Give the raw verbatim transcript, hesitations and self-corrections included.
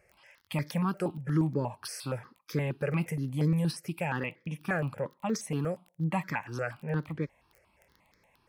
che ha chiamato Blue Box, che permette di diagnosticare il cancro al seno da casa, nella propria